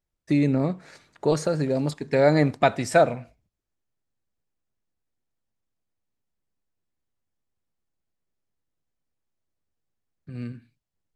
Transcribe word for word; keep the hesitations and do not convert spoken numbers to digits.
Sí, ¿no? Cosas, digamos, que te hagan empatizar. Mm.